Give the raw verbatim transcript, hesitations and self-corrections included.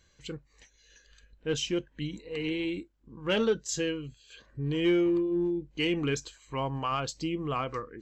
there should be a relative new game list from my Steam library.